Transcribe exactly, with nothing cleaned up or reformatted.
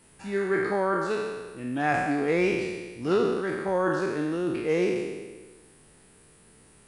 Matthew records it in Matthew eight. Luke records it in Luke eight.